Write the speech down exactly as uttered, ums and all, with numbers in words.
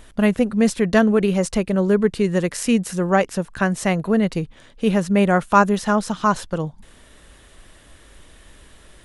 But I think Mister Dunwoody has taken a liberty that exceeds the rights of consanguinity. He has made our father's house a hospital.